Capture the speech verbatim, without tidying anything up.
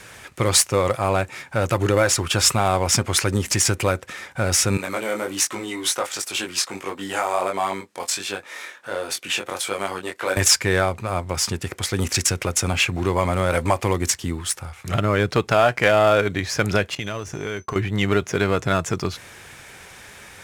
prostor, ale ta budova je současná, vlastně posledních třicet let se nemenujeme výzkumný ústav, přestože výzkum probíhá, ale mám pocit, že spíše pracujeme hodně klinicky a, a vlastně těch posledních třicet let se naše budova jmenuje Revmatologický ústav. Ano, je to tak. Já, když jsem začínal kožní v roce devatenáct set osmdesát